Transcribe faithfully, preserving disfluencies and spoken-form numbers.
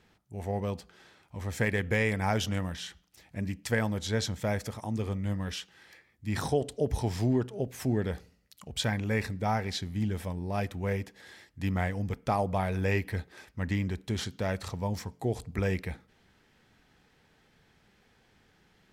Bijvoorbeeld over V D B en huisnummers. En die tweehonderdzesenvijftig andere nummers die God opgevoerd opvoerde op zijn legendarische wielen van lightweight, die mij onbetaalbaar leken, maar die in de tussentijd gewoon verkocht bleken.